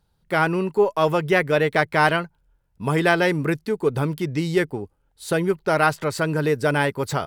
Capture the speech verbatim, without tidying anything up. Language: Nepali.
कानुनको अवज्ञा गरेका कारण महिलालाई मृत्युको धम्की दिइएको संयुक्त राष्ट्र सङ्घले जनाएको छ।